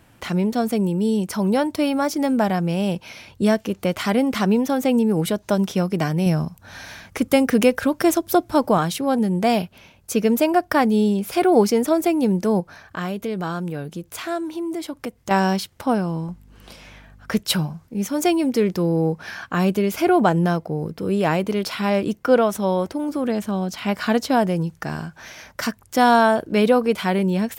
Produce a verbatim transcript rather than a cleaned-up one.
담임 선생님이 정년 퇴임하시는 바람에 이 학기 때 다른 담임 선생님이 오셨던 기억이 나네요. 그땐 그게 그렇게 섭섭하고 아쉬웠는데 지금 생각하니 새로 오신 선생님도 아이들 마음 열기 참 힘드셨겠다 싶어요. 그쵸. 이 선생님들도 아이들을 새로 만나고 또 이 아이들을 잘 이끌어서 통솔해서 잘 가르쳐야 되니까 각자 매력이 다른 이 학생